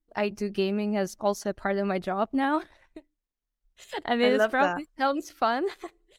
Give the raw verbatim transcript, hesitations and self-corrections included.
I do gaming as also a part of my job now. I mean, I it probably that. sounds fun,